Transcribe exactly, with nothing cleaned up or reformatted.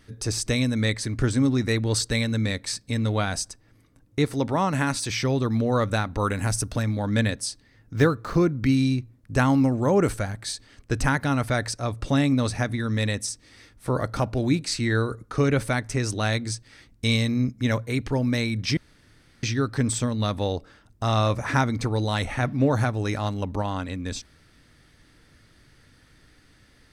to stay in the mix, and presumably they will stay in the mix in the West. If LeBron has to shoulder more of that burden, has to play more minutes, there could be down the road effects. The tack-on effects of playing those heavier minutes for a couple weeks here could affect his legs in, you know, April, May, June. Is your concern level of having to rely he- more heavily on LeBron in this?